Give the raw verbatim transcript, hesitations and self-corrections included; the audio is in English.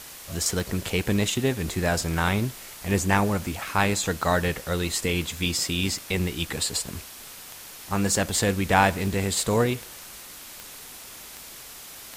of the Silicon Cape Initiative in two thousand nine and is now one of the highest regarded early-stage V Cs in the ecosystem. On this episode, we dive into his story,